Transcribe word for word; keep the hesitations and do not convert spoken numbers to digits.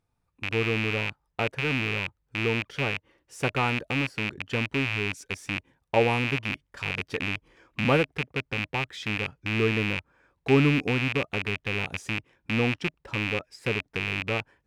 ꯕꯣꯔꯣꯃꯨꯔꯥ, ꯑꯊꯔꯥꯃꯨꯔꯥ, ꯂꯣꯡꯊ꯭ꯔꯥꯏ, ꯁꯈꯥꯟ ꯑꯃꯁꯨꯡ ꯖꯝꯄꯨꯏ ꯍꯤꯜꯁ ꯑꯁꯤ ꯑꯋꯥꯡꯗꯒꯤ ꯈꯥꯗ ꯆꯠꯂꯤ꯫ ꯃꯔꯛ ꯊꯠꯄ ꯇꯝꯄꯥꯛꯁꯤꯡꯒ ꯂꯣꯏꯅꯅ ꯀꯣꯅꯨꯡ ꯑꯣꯏꯔꯤꯕ ꯑꯒꯔꯇꯂꯥ ꯑꯁꯤ ꯅꯣꯡꯆꯨꯞ ꯊꯪꯕ ꯁꯔꯨꯛꯇ ꯂꯩꯕ